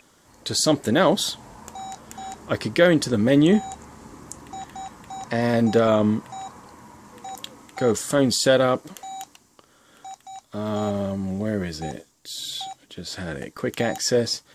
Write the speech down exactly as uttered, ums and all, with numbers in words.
to something else, I could go into the menu and um, go phone setup. Um, where is it? I just had it. Quick access.